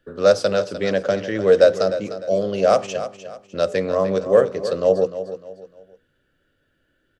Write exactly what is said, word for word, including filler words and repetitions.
We're blessed enough to be in a country where that's not the only option. Nothing wrong with work. It's a noble.